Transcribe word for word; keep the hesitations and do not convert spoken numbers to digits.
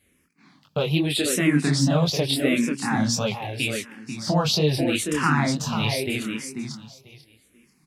But he was just saying that there's no such thing as like these forces and these tides and these, these, these